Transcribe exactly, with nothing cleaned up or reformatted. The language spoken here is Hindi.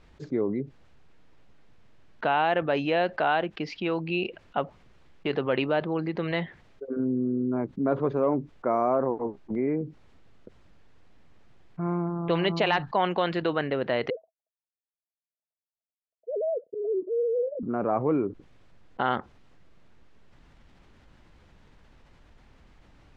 किसकी होगी? कार भैया, कार किसकी होगी? अब ये तो बड़ी बात बोल दी तुमने। मैं, मैं सोच रहा हूँ कार होगी। तुमने चालाक हाँ। कौन कौन से दो बंदे बताए थे? ना राहुल। हाँ।